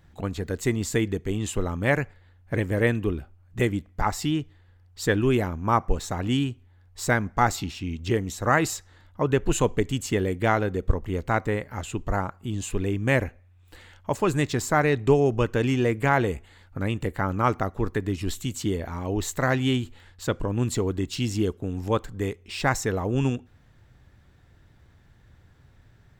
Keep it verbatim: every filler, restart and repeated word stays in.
Concetățenii săi de pe insula Mer, reverendul David Passy, Seluia Mapo Sali, Sam Passy și James Rice, au depus o petiție legală de proprietate asupra insulei Mer. Au fost necesare două bătălii legale înainte ca Înalta Curte de Justiție a Australiei să pronunțe o decizie cu un vot de șase la unu